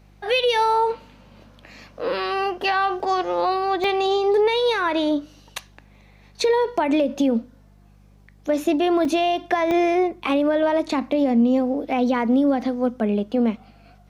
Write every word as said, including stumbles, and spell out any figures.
Video. hmm, क्या करूँ, मुझे नींद नहीं आ रही। चलो मैं पढ़ लेती हूँ। वैसे भी मुझे कल एनिमल वाला चैप्टर याद नहीं याद नहीं हुआ था, वो पढ़ लेती हूँ मैं।